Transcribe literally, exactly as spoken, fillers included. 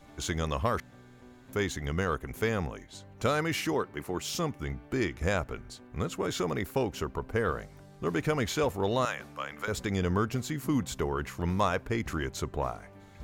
focusing on the harsh facing American families. Time is short before something big happens, and that's why so many folks are preparing. They're becoming self-reliant by investing in emergency food storage from My Patriot Supply.